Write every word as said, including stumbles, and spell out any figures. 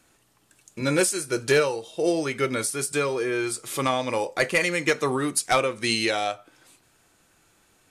And then this is the dill. Holy goodness, this dill is phenomenal. I can't even get the roots out of the uh,